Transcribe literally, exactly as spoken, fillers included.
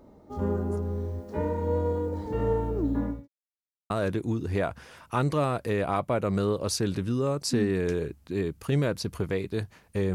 Af det ud her. Andre øh, arbejder med at sælge det videre til øh, primært til private. Øh,